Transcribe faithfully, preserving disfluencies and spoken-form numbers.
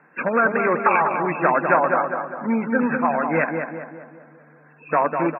从来没有大呼小叫的，你真讨厌。小徒弟